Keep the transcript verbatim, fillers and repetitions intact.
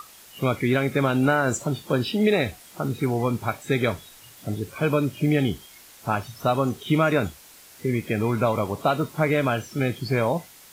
중학교 일 학년 때 만난 삼십 번 신민혜, 삼십오 번 박세경, 삼십팔 번 김현희, 사십사 번 김아련, 재밌게 놀다 오라고 따뜻하게 말씀해 주세요.